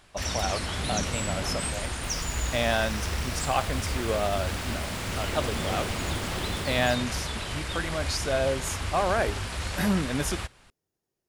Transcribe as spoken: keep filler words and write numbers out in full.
a cloud uh, came out of something, and he's talking to uh, you know, a Cuddly Cloud, and he pretty much says, "All right," and this is